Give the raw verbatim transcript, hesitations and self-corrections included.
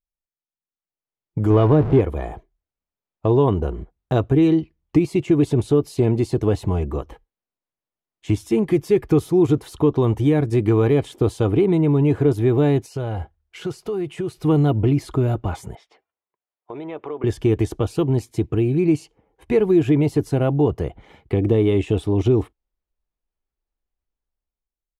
Глава первая. Лондон. Апрель тысяча восемьсот семьдесят восьмой год. Частенько те, кто служит в Скотланд-Ярде, говорят, что со временем у них развивается шестое чувство на близкую опасность. У меня проблески этой способности проявились в первые же месяцы работы, когда я еще служил в